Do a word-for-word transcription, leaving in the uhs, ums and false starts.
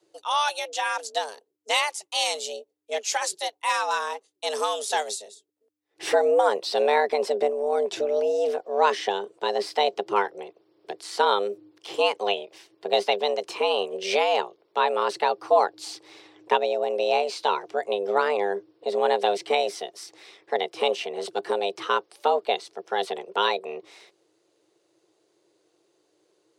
all your jobs done. That's Angie, your trusted ally in home services. For months, Americans have been warned to leave Russia by the State Department, but some can't leave because they've been detained, jailed by Moscow courts. W N B A star Brittany Griner is one of those cases. Her detention has become a top focus for President Biden.